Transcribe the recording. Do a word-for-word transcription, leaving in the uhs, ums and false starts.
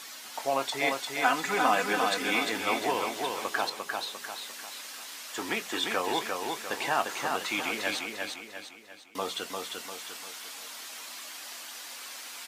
quality, quality and reliability in the world for customers. To meet this goal, the cab from the T D S most most most